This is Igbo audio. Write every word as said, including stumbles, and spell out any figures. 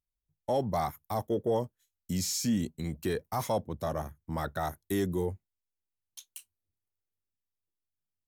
ọba akwụkwọ isii nke ahọpụtara maka ịgụ.